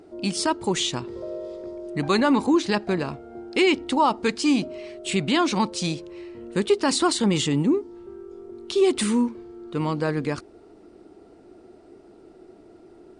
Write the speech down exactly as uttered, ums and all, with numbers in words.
Il s'approcha. Le bonhomme rouge l'appela. « Hé, toi, petit, tu es bien gentil. Veux-tu t'asseoir sur mes genoux ?»« Qui êtes-vous » demanda le garçon.